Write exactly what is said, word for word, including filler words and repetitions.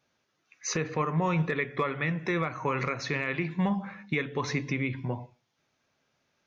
Se formó intelectualmente bajo el racionalismo y el positivismo.